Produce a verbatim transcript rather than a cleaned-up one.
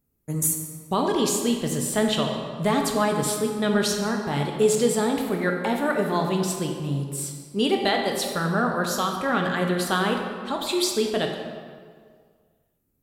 Quality sleep is essential. That's why the Sleep Number Smart Bed is designed for your ever-evolving sleep needs. Need a bed that's firmer or softer on either side? Helps you sleep at a